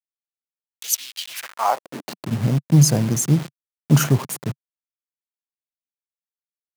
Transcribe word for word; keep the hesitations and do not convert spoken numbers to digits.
Das Mädchen verbarg mit den Händen sein Gesicht und schluchzte.